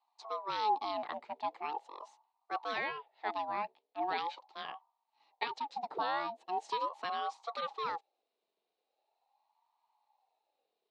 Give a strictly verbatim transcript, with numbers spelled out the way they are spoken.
to be run in on cryptocurrencies, what they are, how they work, and why you should care. I took to the quads and student centers to get a feel